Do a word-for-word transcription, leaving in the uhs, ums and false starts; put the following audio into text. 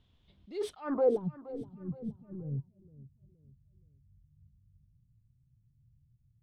This umbrella saves plenty colors.